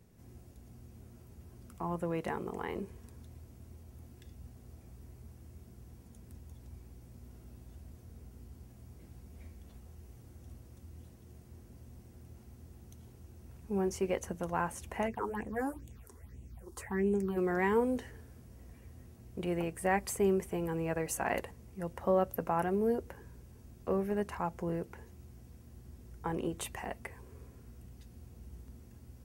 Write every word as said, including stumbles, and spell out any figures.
all the way down the line. Once you get to the last peg on that row, you'll turn the loom around and do the exact same thing on the other side. You'll pull up the bottom loop over the top loop on each peg.